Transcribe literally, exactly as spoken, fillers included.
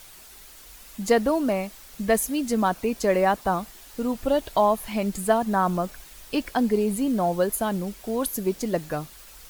ਜਦੋਂ ਮੈਂ ਦਸਵੀਂ ਜਮਾਤੇ ਚੜ੍ਹਿਆ ਤਾਂ ਰੂਪਰਟ ਆਫ਼ ਹੈਂਟਜ਼ਾਂ ਨਾਮਕ ਇਕ ਅੰਗਰੇਜ਼ੀ ਨਾਵਲ ਸਾਨੂੰ ਕੋਰਸ ਵਿਚ ਲੱਗਾ.